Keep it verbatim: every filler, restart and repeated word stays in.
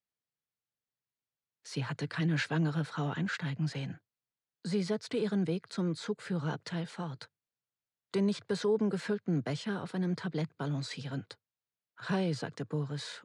Sie hatte keine schwangere Frau einsteigen sehen. Sie setzte ihren Weg zum Zugführerabteil fort, den nicht bis oben gefüllten Becher auf einem Tablett balancierend. »Hi«, sagte Boris